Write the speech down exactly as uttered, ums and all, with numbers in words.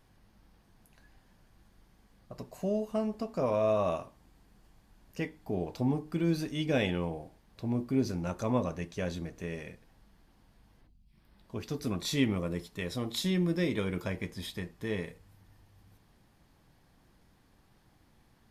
あと後半とかは結構トム・クルーズ以外のトム・クルーズの仲間ができ始めて、こう一つのチームができて、そのチームでいろいろ解決してって、